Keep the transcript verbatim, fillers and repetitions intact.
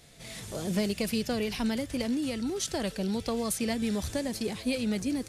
وذلك في إطار الحملات الأمنية المشتركة المتواصلة بمختلف أحياء مدينة